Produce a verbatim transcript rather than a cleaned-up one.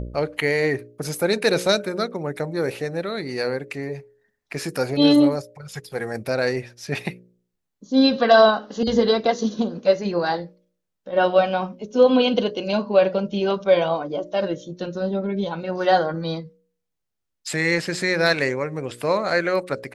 Ok, pues estaría interesante, ¿no? Como el cambio de género y a ver qué, qué situaciones Sí, nuevas puedes experimentar ahí. Sí. sí, pero sí, sería casi, casi igual. Pero bueno, estuvo muy entretenido jugar contigo, pero ya es tardecito, entonces yo creo que ya me voy a dormir. Sí, sí, sí, dale, igual me gustó. Ahí luego platicamos.